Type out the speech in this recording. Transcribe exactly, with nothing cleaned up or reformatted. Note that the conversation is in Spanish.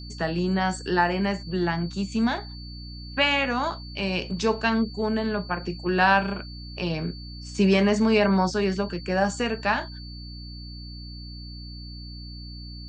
cristalinas, la arena es blanquísima, pero eh, yo Cancún en lo particular, eh, si bien es muy hermoso y es lo que queda cerca,